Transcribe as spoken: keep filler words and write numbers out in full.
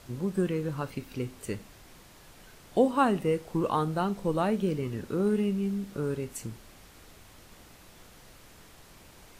bu görevi hafifletti. O halde Kur'an'dan kolay geleni öğrenin, öğretin.